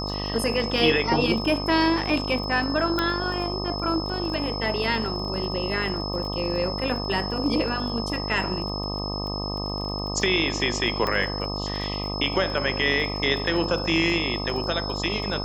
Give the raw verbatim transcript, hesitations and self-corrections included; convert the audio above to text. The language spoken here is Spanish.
O sea que el que ahí el que está el que está embromado es de pronto el vegetariano o el vegano, porque veo que los platos llevan mucha carne. Sí, sí, sí, correcto. Y cuéntame, ¿qué, qué te gusta a ti? ¿Te gusta la cocina?